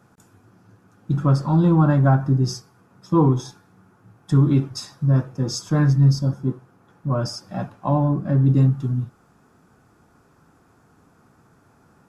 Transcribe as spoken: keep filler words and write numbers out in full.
It was only when I got this close to it that the strangeness of it was at all evident to me.